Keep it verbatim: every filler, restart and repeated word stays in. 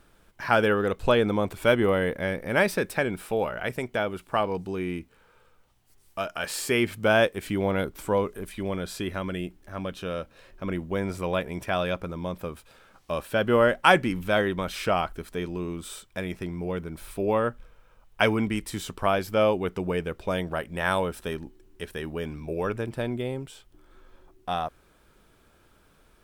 how they were going to play in the month of February, and, and I said ten and four. I think that was probably a, a safe bet if you want to throw, if you want to see how many, how much, uh, how many wins the Lightning tally up in the month of, of February. I'd be very much shocked if they lose anything more than four. I wouldn't be too surprised though with the way they're playing right now if they if they win more than ten games. Uh,